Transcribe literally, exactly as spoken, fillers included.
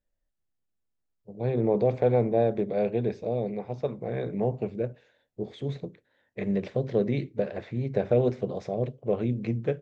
والله الموضوع فعلا ده بيبقى غلس، اه ان حصل معايا الموقف ده. وخصوصا ان الفترة دي بقى فيه تفاوت في الاسعار رهيب جدا